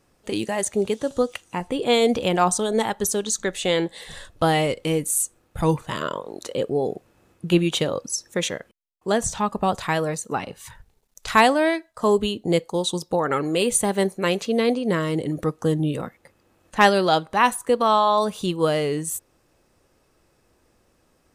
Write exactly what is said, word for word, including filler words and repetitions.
that you guys can get the book at the end and also in the episode description, but it's profound. It will give you chills for sure. Let's talk about Tyler's life. Tyler Kobe Nichols was born on May seventh, nineteen ninety-nine in Brooklyn, New York. Tyler loved basketball. He was